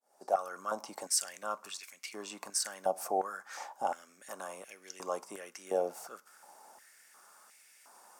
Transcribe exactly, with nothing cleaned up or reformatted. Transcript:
a dollar a month you can sign up. There's different tiers you can sign up for, um, and I, I really like the idea of, of